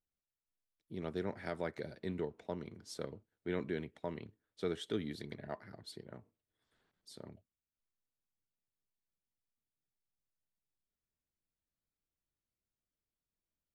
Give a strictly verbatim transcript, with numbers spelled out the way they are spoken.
you know, they don't have like a indoor plumbing, so we don't do any plumbing. So they're still using an outhouse, you know. So